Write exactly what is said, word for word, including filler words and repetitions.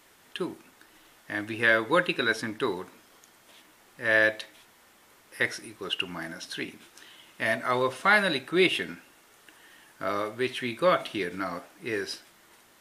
two. And we have vertical asymptote at x equals to minus three. And our final equation, uh, which we got here now, is